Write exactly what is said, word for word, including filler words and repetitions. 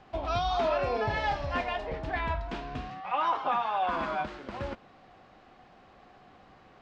Oh! What is this? I got two traps! Oh!